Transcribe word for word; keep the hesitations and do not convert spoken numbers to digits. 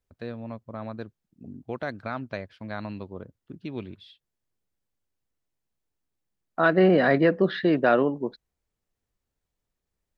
তাতে মনে করো আমাদের গোটা গ্রামটা একসঙ্গে আনন্দ করে। তুই কি বলিস? আরে, আইডিয়া তো সেই দারুণ করছে।